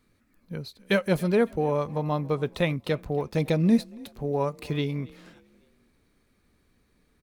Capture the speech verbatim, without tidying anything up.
Just det. Jag, jag funderar på vad man behöver tänka på, tänka nytt på kring